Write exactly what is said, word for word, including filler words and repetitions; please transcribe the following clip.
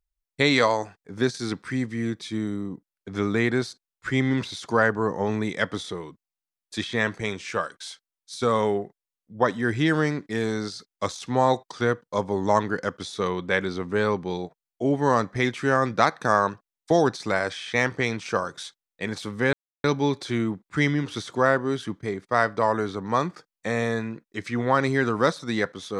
Hey y'all, this is a preview to the latest premium subscriber only episode to Champagne Sharks. So, what you're hearing is a small clip of a longer episode that is available over on patreon.com forward slash Champagne Sharks. And it's available to premium subscribers who pay five dollars a month. And if you want to hear the rest of the episode,